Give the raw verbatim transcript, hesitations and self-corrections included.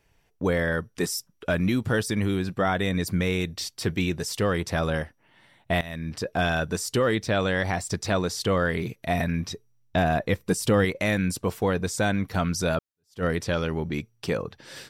where this a new person who is brought in is made to be the storyteller, and uh, the storyteller has to tell a story, and uh, if the story ends before the sun comes up, the storyteller will be killed.